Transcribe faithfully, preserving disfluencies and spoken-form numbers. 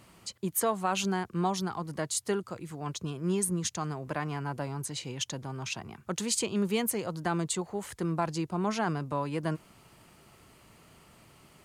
I co ważne, można oddać tylko i wyłącznie niezniszczone ubrania nadające się jeszcze do noszenia. Oczywiście im więcej oddamy ciuchów, tym bardziej pomożemy, bo jeden